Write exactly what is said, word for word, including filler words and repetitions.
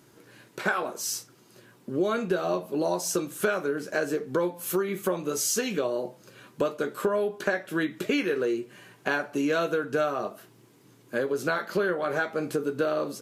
palace. One dove lost some feathers as it broke free from the seagull, but the crow pecked repeatedly at the other dove. It was not clear what happened to the doves